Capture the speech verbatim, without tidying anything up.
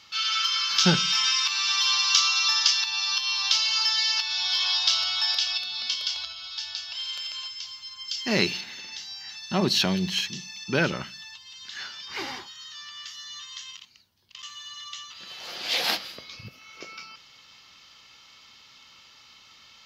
Hey, now it sounds better.